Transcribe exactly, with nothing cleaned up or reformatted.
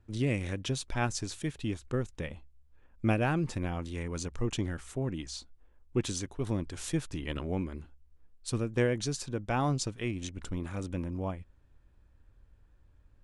Thénardier had just passed his fiftieth birthday. Madame Thénardier was approaching her forties, which is equivalent to fifty in a woman, so that there existed a balance of age between husband and wife.